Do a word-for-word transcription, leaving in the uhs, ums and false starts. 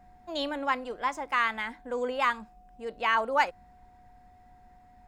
นี้มันวันหยุดราชการนะรู้หรือยังหยุดยาวด้วย